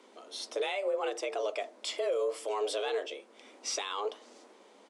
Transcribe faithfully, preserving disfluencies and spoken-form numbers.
Today we want to take a look at two forms of energy, sound